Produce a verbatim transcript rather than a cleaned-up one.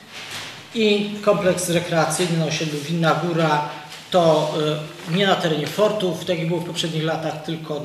I kompleks rekreacyjny na osiedlu Winna Góra to nie na terenie fortów, tak jak było w poprzednich latach, tylko